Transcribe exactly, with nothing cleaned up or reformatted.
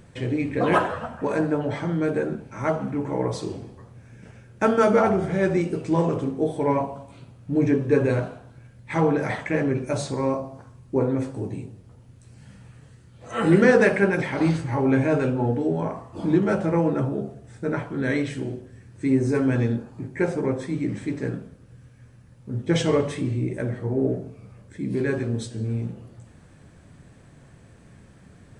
شريك له وأن محمدا عبدك ورسولك. أما بعد، فهذه إطلالة أخرى مجددة حول أحكام الأسرى والمفقودين. لماذا كان الحديث حول هذا الموضوع؟ لما ترونه فنحن نعيش في زمن كثرت فيه الفتن وانتشرت فيه الحروب في بلاد المسلمين،